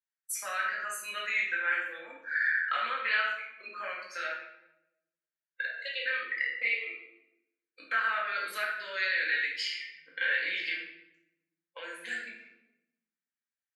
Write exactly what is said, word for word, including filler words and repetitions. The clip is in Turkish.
Falan kafasında değildim her zaman ama biraz içim korktu. Bir de benim, eee, şeyim daha böyle Uzak Doğu'ya yönelik, eee, ilgim. O yüzden